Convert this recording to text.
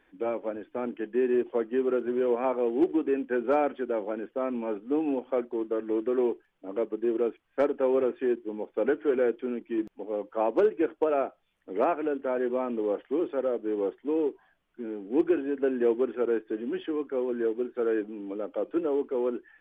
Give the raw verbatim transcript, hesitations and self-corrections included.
د افغانستان کې ډېرې خوږې ورځې وي او هغه اوږد انتظار چې د افغانستان مظلوم خلکو درلودلو هغه په دې ورځ سر ته ورسېد. په مختلفو ولایتونو کې کابل کې خپله راغلل طالبان د وسلو سره بې وسلو وګرځېدل، یو بل سره استجمش وکول، یو بل سره ملاقاتونه وکول.